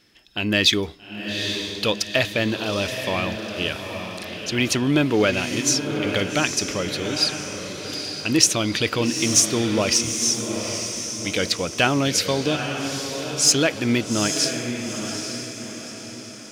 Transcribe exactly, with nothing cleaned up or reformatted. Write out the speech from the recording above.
And there's your .fnlf file here. So we need to remember where that is and go back to Pro Tools. And this time click on Install License. We go to our Downloads folder, select the Midnight